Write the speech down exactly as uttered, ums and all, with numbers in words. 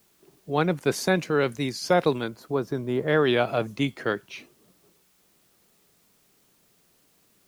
One of the centre of these settlements was in the area of Diekirch.